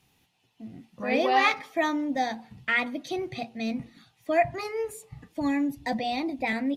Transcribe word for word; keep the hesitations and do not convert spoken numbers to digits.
Graywack from the Advocaat Pitman, Fortman's forms a band down the